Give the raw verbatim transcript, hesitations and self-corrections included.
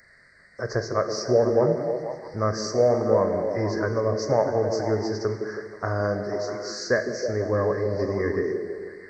I tested out Swan one. Now Swan one is another smart home security system, and it's exceptionally well engineered.